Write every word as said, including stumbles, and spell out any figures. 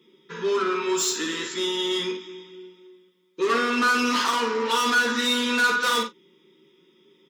المسرفين قل من حرم زينة